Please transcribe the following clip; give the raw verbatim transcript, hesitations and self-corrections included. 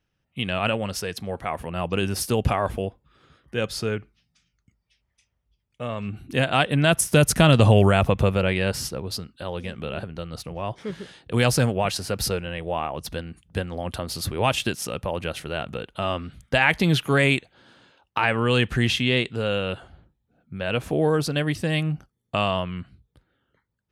you know, I don't want to say it's more powerful now, but it is still powerful, the episode. Um, yeah, I, and that's that's kind of the whole wrap-up of it, I guess. That wasn't elegant, but I haven't done this in a while. We also haven't watched this episode in a while. It's been been a long time since we watched it, so I apologize for that. But um, the acting is great. I really appreciate the metaphors and everything. Um,